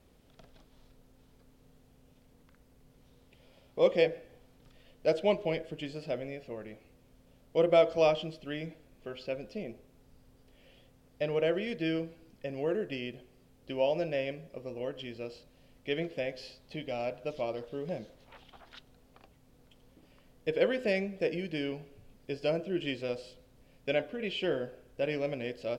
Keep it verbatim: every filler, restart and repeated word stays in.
Okay, that's one point for Jesus having the authority. What about Colossians three, verse seventeen? And whatever you do, in word or deed, do all in the name of the Lord Jesus, giving thanks to God the Father through him. If everything that you do is done through Jesus, then I'm pretty sure that eliminates us